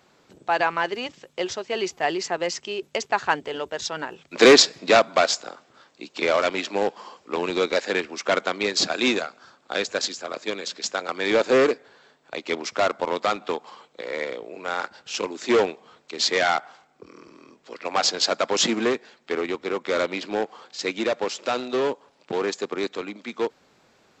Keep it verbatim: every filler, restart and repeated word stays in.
Para Madrid, el socialista Elisabetsky es tajante en lo personal. Tres, ya basta. Y que ahora mismo lo único que hay que hacer es buscar también salida a estas instalaciones que están a medio hacer. Hay que buscar, por lo tanto, eh, una solución que sea pues, lo más sensata posible, pero yo creo que ahora mismo seguir apostando por este proyecto olímpico.